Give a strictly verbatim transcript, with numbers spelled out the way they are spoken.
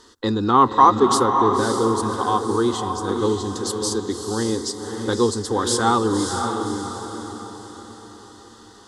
In the nonprofit sector, that goes into operations, that goes into specific grants, that goes into our salaries.